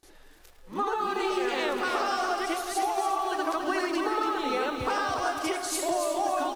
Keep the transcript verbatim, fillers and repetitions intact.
Money and politics for the completely money and politics for